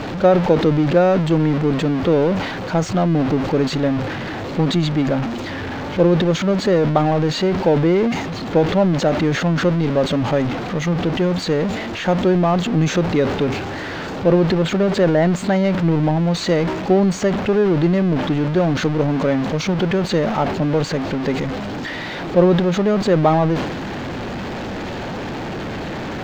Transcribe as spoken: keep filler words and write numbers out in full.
সরকার কত বিঘা জমি পর্যন্ত খাজনা মওকুফ করেছিলেন? পঁচিশ বিঘা। পরবর্তী প্রশ্ন হচ্ছে বাংলাদেশে কবে প্রথম জাতীয় সংসদ নির্বাচন হয়? প্রশ্ন উত্তরটি হচ্ছে সাতই মার্চ উনিশশো তিয়াত্তর। পরবর্তী প্রশ্নটি হচ্ছে ল্যান্স নায়েক নূর মোহাম্মদ শেখ কোন সেক্টরের অধীনে মুক্তিযুদ্ধে অংশগ্রহণ করেন? প্রশ্ন উত্তরটি হচ্ছে আট নম্বর সেক্টর থেকে। পরবর্তী প্রশ্নটি হচ্ছে বাংলাদেশ